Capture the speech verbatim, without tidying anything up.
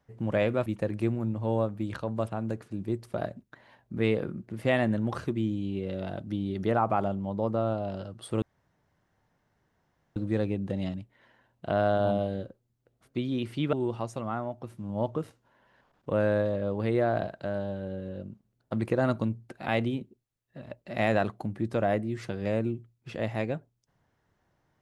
مرعبة بيترجموا ان هو بيخبط عندك في البيت. ف بي- فعلا المخ بي بي بيلعب على الموضوع ده بصورة كبيرة جدا يعني. اه. آه في في بقى حصل معايا موقف من المواقف، و- وهي آه قبل كده انا كنت عادي، آه، قاعد على الكمبيوتر عادي وشغال مفيش اي حاجة.